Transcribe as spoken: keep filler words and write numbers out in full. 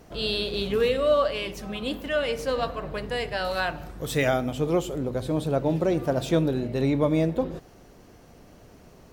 Y, y luego el suministro, eso va por cuenta de cada hogar. O sea, nosotros lo que hacemos es la compra e instalación del, del equipamiento.